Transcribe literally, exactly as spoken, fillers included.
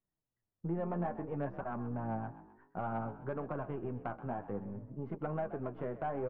Hindi naman natin inasam na, ah, gano'n kalaki impact natin. Inisip lang natin mag-share tayo,